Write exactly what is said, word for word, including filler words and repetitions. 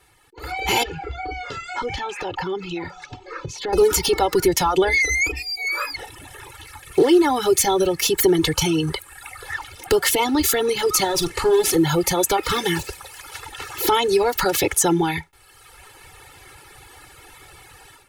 Hey, Hotels dot com here. Struggling to keep up with your toddler? We know a hotel that'll keep them entertained. Book family-friendly hotels with pools in the Hotels dot com app. Find your perfect somewhere.